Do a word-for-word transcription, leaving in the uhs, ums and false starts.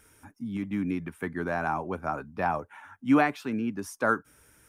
You do need to figure that out without a doubt. You actually need to start